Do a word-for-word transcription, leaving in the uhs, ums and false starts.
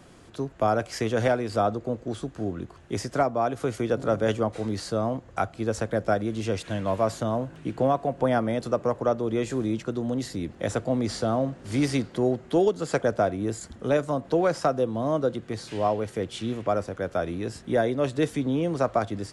para que seja realizado o concurso público. Esse trabalho foi feito através de uma comissão aqui da Secretaria de Gestão e Inovação e com acompanhamento da Procuradoria Jurídica do município. Essa comissão visitou todas as secretarias, levantou essa demanda de pessoal efetivo para as secretarias e aí nós definimos, a partir desse